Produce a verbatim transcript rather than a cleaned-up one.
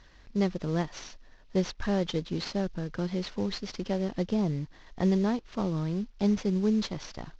Nevertheless, this perjured usurper got his forces together again, and the night following entered Winchester.